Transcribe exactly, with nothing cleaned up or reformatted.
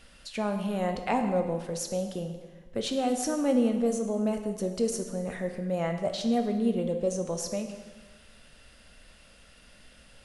Strong hand, admirable for spanking, but she had so many invisible methods of discipline at her command that she never needed a visible spanking.